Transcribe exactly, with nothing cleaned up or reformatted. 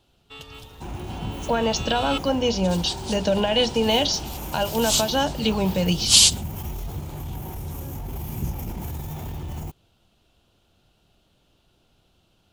Quan es troba en condicions de tornar els diners, alguna cosa li ho impedeix.